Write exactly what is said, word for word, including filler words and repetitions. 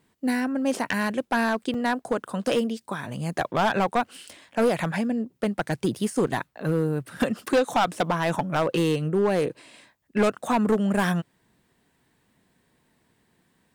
น้ำมันไม่สะอาดหรือเปล่ากินน้ำขวดของตัวเองดีกว่าอะไรเงี้ยแต่ว่าเราก็เราอยากทำให้มันเป็นปกติที่สุดอะเออเพื่อเพื่อความสบายของเราเองด้วยลดความรุงรัง